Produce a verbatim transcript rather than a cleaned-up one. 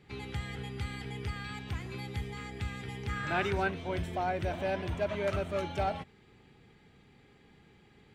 ninety-one point five F M and W M F O dot